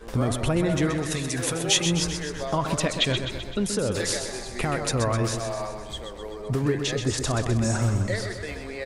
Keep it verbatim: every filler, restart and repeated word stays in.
The most plain and durable things in furnishings, architecture and service characterise the rich of this type in their homes.